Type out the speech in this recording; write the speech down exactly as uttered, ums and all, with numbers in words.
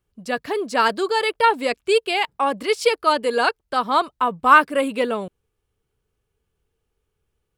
जखन जादूगर एकटा व्यक्तिकेँ अदृश्य कऽ देलक तँ हम अवाक रहि गेलहुँ।